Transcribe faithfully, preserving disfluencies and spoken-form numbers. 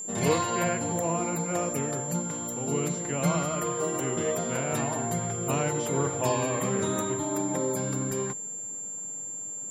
Looked at one another, what was God doing now? Times were hard.